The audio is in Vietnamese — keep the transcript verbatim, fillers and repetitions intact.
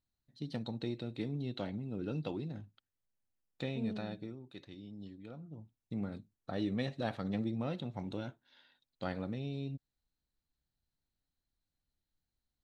Chứ trong công ty tôi kiểu như toàn mấy người lớn tuổi nè, cái người ta Ừ. kiểu kỳ thị nhiều dữ lắm luôn. Nhưng mà tại vì mấy đa phần nhân viên mới trong phòng tôi á toàn là mấy